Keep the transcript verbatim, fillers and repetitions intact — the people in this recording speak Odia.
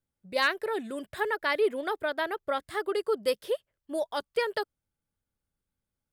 ବ୍ୟାଙ୍କର ଲୁଣ୍ଠନକାରୀ ଋଣ ପ୍ରଦାନ ପ୍ରଥାଗୁଡ଼ିକୁ ଦେଖି ମୁଁ ଅତ୍ୟନ୍ତ